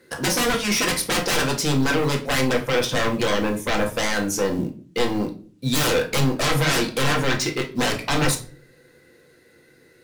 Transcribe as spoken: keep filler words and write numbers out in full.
This is what you should expect out of a team literally playing their first home game in front of fans in in year in over in over two, like almost